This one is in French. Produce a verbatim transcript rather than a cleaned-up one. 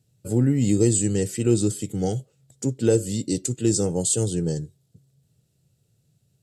voulu y résumer philosophiquement toute la vie et toutes les inventions humaines.